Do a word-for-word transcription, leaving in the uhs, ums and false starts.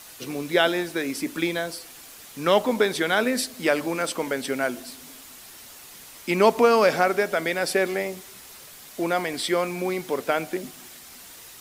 mundiales de disciplinas no convencionales y algunas convencionales. Y no puedo dejar de también hacerle una mención muy importante